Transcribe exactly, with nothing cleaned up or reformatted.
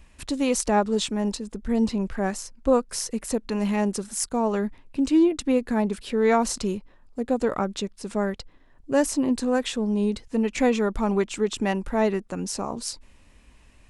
After the establishment of the printing press, books, except in the hands of the scholar, continued to be a kind of curiosity, like other objects of art, less an intellectual need than a treasure upon which rich men prided themselves.